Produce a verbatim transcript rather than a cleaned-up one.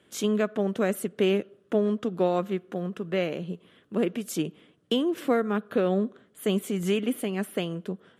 tinga ponto s p ponto gov ponto b r. Vou repetir, informacão, sem cedilha e sem acento,